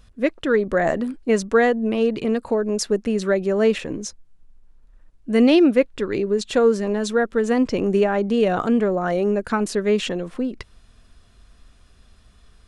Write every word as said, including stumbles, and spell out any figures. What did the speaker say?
Victory bread is bread made in accordance with these regulations. The name Victory was chosen as representing the idea underlying the conservation of wheat.